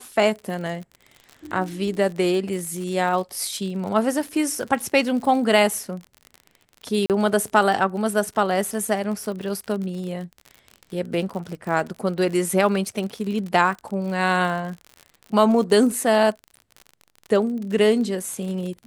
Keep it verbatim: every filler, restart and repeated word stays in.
afeta, né, a vida deles e a autoestima. Uma vez eu fiz, eu participei de um congresso que uma das algumas das palestras eram sobre ostomia. E é bem complicado quando eles realmente têm que lidar com a, uma mudança tão grande assim, e